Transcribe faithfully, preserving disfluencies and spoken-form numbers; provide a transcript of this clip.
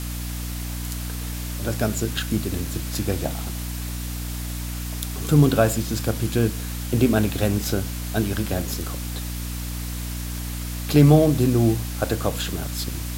Das Ganze spielt in den siebziger Jahren. fünfunddreißigstes Kapitel, in dem eine Grenze an ihre Grenzen kommt. Clément Deneau hatte Kopfschmerzen.